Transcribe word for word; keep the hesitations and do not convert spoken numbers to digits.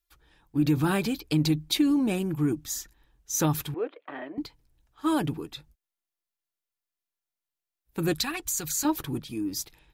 We divide it into two main groups, softwood and hardwood. For the types of softwood used,